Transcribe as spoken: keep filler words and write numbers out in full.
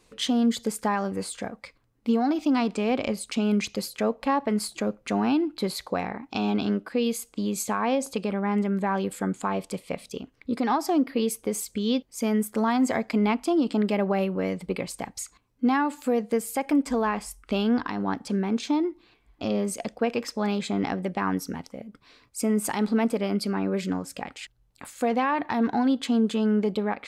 change the style of the stroke. The only thing I did is change the stroke cap and stroke join to square and increase the size to get a random value from five to fifty. You can also increase the speed. Since the lines are connecting, you can get away with bigger steps. Now for the second to last thing I want to mention is a quick explanation of the bounds method, since I implemented it into my original sketch. For that, I'm only changing the direction